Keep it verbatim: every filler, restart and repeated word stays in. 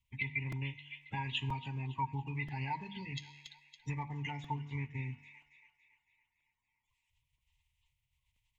के फिर हमने पैर छुआ था, मैम का फोटो भी था, याद है तुम्हें जब अपन क्लास फोर्थ में थे।